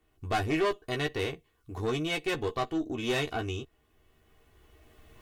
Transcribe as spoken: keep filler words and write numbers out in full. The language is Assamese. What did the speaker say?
বাহিৰত এনেতে ঘৈণীয়েকে বঁটাটো উলিয়াই আনি